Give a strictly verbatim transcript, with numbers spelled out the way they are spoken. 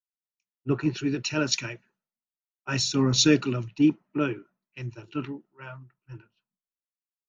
Looking through the telescope, I saw a circle of deep blue in the little round planet.